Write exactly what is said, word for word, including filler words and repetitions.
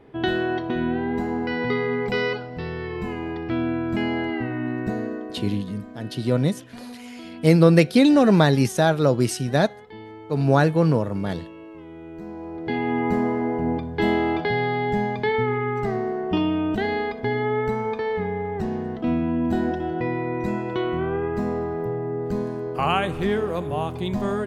Tan chillones, en donde quieren normalizar la obesidad como algo normal. I hear a mockingbird.